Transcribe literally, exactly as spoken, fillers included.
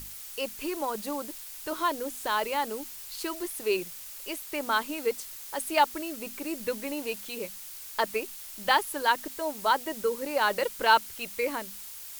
ਇੱਥੇ ਮੌਜੂਦ ਤੁਹਾਨੂੰ ਸਾਰਿਆਂ ਨੂੰ ਸ਼ੁਭ ਸਵੇਰ। ਇਸ ਤਿਮਾਹੀ ਵਿੱਚ ਅਸੀਂ ਆਪਣੀ ਵਿਕਰੀ ਦੁੱਗਣੀ ਵੇਖੀ ਹੈ ਅਤੇ ਦਸ ਲੱਖ ਤੋਂ ਵੱਧ ਦੂਹਰੇ ਆਰਡਰ ਪ੍ਰਾਪਤ ਕੀਤੇ ਹਨ।